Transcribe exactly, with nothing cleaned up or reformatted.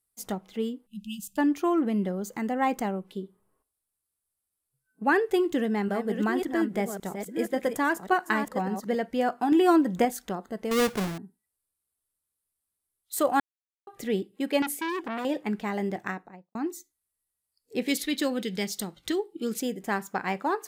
Desktop three, it is Control Windows and the right arrow key. One thing to remember with multiple desktops is that the taskbar icons will appear only on the desktop that they are open on. So on desktop three, you can see the mail and calendar app icons. If you switch over to desktop two, you'll see the taskbar icons